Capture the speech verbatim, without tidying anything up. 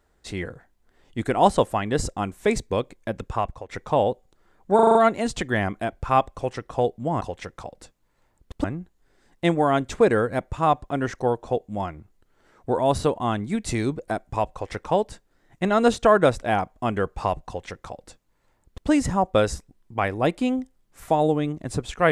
here. You can also find us on Facebook at the Pop Culture Cult. We're on Instagram at Pop Culture Cult One Culture Cult. And we're on Twitter at Pop underscore Cult One. We're also on YouTube at Pop Culture Cult and on the Stardust app under Pop Culture Cult. Please help us by liking, following, and subscribing